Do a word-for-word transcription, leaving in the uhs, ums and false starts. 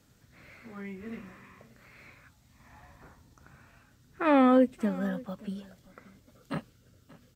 Where are you getting it? Oh, look at the little puppy.